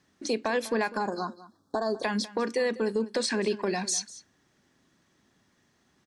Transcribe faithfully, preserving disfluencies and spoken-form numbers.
La principal fue la carga, para el transporte de productos agrícolas.